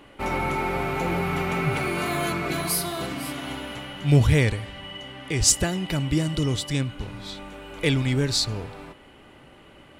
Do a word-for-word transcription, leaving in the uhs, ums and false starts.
Mujer, están cambiando los tiempos, el universo